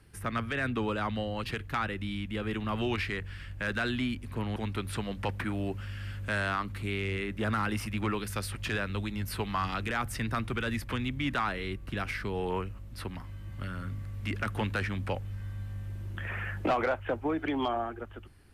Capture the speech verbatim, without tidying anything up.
stanno avvenendo, volevamo cercare di, di avere una voce eh, da lì, con un conto insomma un po' più eh, anche di analisi di quello che sta succedendo. Quindi insomma grazie intanto per la disponibilità e ti lascio insomma eh, di, raccontaci un po'. No, grazie a voi prima, grazie a tutti